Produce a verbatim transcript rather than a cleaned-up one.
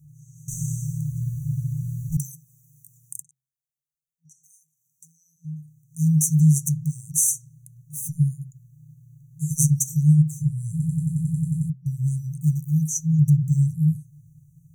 Into these debates, it's very clear that an actual debater